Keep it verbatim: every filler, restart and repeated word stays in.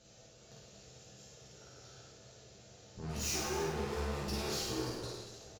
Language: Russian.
Ничего меня не интересует.